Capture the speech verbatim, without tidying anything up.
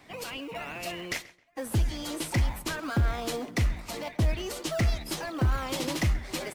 Mine, mine. The Ziggy sweets are mine. The thirties tweets are mine. The